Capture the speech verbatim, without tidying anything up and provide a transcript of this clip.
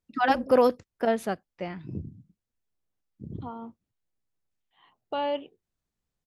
थोड़ा ग्रोथ कर सकते हैं। हाँ, पर